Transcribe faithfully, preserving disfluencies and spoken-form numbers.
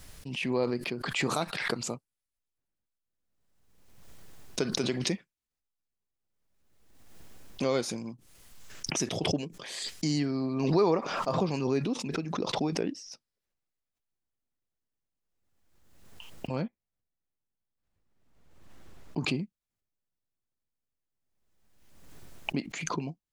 Tu vois, avec euh, que tu racles comme ça. T'as t'as déjà goûté? Ah ouais, c'est c'est trop trop bon. Et euh, donc ouais, voilà. Après, j'en aurais d'autres, mais toi, du coup, t'as retrouvé ta liste? Ouais, ok. Mais puis comment?